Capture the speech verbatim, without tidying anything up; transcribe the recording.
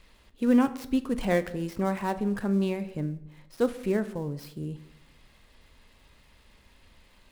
He would not speak with Heracles, nor have him come near him, so fearful was he.